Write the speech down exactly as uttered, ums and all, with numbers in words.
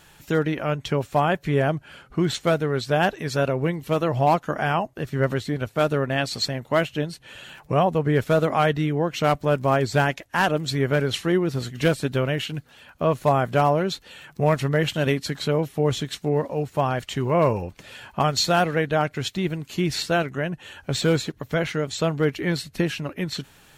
thirty until five p.m. Whose feather is that? Is that a wing feather, hawk, or owl? If you've ever seen a feather and asked the same questions, well, there'll be a feather I D workshop led by Zach Adams. The event is free with a suggested donation of five dollars. More information at eight six zero, four six four, zero five two zero. On Saturday, Doctor Stephen Keith Sadegren, Associate Professor of Sunbridge Institutional Institute